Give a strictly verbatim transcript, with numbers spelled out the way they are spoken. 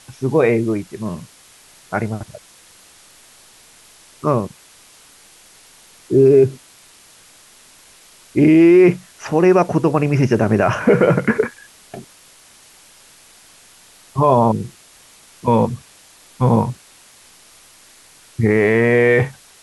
すごいえぐいって、うん。あります。うん。えー、ええそれは子供に見せちゃダメだ。うん、うん、うん。へえ。